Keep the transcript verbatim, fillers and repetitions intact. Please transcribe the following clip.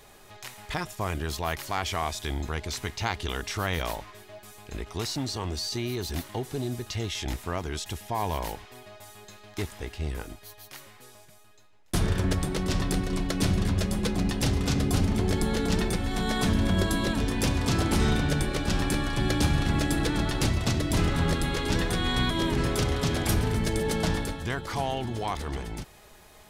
Pathfinders like Flash Austin break a spectacular trail, and it glistens on the sea as an open invitation for others to follow, if they can. They're called watermen.